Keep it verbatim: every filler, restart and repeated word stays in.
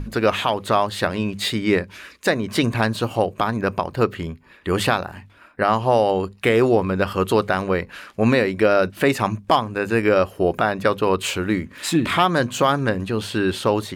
这个号召响应企业，在你进摊之后把你的保特瓶留下来，然后给我们的合作单位。我们有一个非常棒的这个伙伴叫做池旅，是他们专门就是收集